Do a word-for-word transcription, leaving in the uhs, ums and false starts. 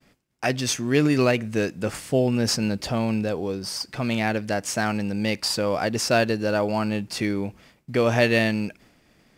I just really liked the, the fullness and the tone that was coming out of that sound in the mix, so I decided that I wanted to go ahead and